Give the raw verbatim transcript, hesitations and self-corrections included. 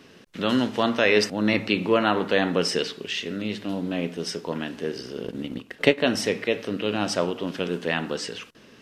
Domnul Ponta este un epigon al lui Traian Băsescu și nici nu merită să comentez nimic. Cred că în secret întotdeauna s-a avut un fel de Traian Băsescu.